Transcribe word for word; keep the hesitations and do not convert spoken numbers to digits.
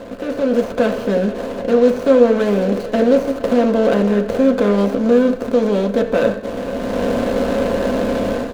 After some discussion, it was so arranged, and Missus Campbell and her two girls moved to the Little Dipper.